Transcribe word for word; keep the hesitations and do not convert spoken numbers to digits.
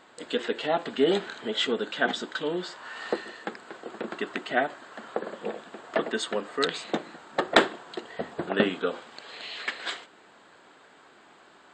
Get the cap again, make sure the caps are closed. Get the cap, put this one first, and there you go.